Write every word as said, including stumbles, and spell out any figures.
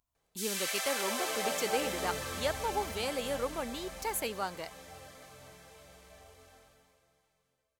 இவங்க கிட்ட ரொம்ப பிடிச்சதே இதுதான். எப்பவும் வேலைய ரொம்ப நீட்டா செய்வாங்க.